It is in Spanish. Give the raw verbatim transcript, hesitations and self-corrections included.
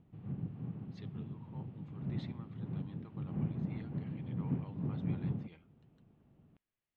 Se produjo un fortísimo enfrentamiento con la policía que generó aún más violencia.